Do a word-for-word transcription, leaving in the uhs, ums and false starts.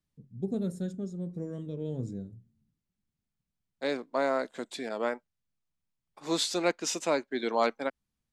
Bu kadar saçma sapan programlar olamaz ya. Evet bayağı kötü ya. Ben Houston Rockets'ı takip ediyorum. Alperen